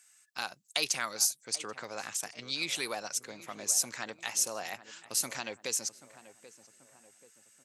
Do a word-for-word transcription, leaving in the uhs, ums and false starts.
uh, eight hours for us to recover that asset. And usually where that's going from is some kind of S L A or some kind of business